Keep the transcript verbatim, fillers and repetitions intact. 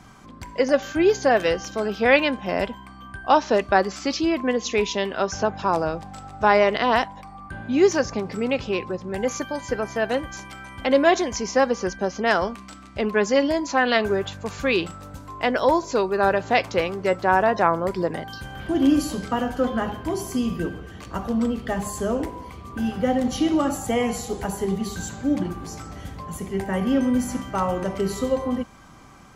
is a free service for the hearing impaired offered by the City Administration of Sao Paulo. Via an app, users can communicate with municipal civil servants and emergency services personnel in Brazilian Sign Language for free, and also without affecting their data download limit. Por isso, para tornar possível a comunicação e garantir o acesso a serviços públicos, a Secretaria Municipal da Pessoa com Deficiência